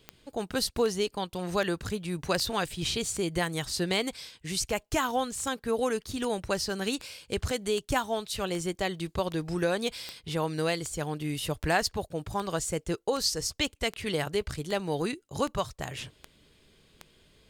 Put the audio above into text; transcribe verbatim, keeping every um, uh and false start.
qu'on peut se poser quand on voit le prix du poisson affiché ces dernières semaines. Jusqu'à quarante-cinq euros le kilo en poissonnerie et près des quarante sur les étals du port de Boulogne. Jérôme Noël s'est rendu sur place pour comprendre cette hausse spectaculaire des prix de la morue. Reportage.